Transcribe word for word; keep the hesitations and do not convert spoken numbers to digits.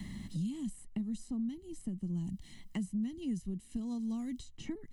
"Yes, ever so many," said the lad. "As many as would fill a large church."